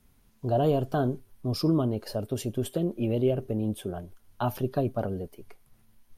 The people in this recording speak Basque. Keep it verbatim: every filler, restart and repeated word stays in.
Garai hartan musulmanek sartu zituzten Iberiar penintsulan, Afrika iparraldetik.